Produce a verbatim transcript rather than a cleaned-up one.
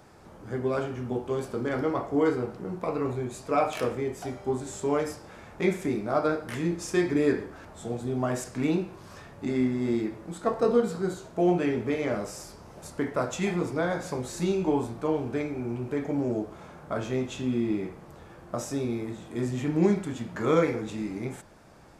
Regulagem de botões também, a mesma coisa, mesmo padrãozinho de extrato, chavinha de cinco posições, enfim, nada de segredo. Somzinho mais clean e os captadores respondem bem às expectativas, né? São singles, então não tem, não tem como a gente assim exigir muito de ganho, de enfim.